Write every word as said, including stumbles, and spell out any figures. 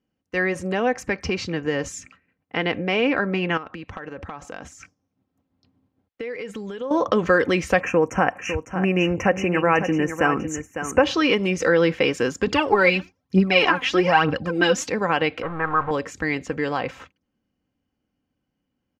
There is no expectation of this, and it may or may not be part of the process. There is little overtly sexual touch, touch meaning touching meaning erogenous, touching zones, erogenous zones, especially in these early phases. But don't worry, you may actually have the most erotic and memorable experience of your life.